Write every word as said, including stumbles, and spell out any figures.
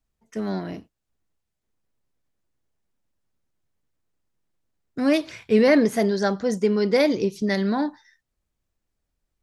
Exactement, ouais. Oui, et même ça nous impose des modèles et finalement,